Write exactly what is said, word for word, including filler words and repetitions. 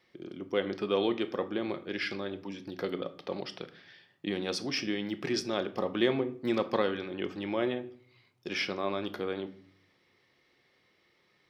любая методология проблемы решена не будет никогда, потому что ее не озвучили, ее не признали проблемой, не направили на нее внимание, решена она никогда не